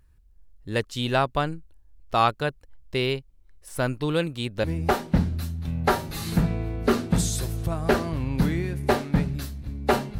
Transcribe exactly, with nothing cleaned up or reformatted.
लचीलापन, ताकत ते संतुलन गी दर्शांदा